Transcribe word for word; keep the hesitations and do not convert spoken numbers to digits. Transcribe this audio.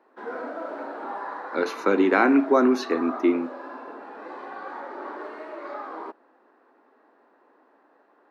Es feriran quan ho sentin.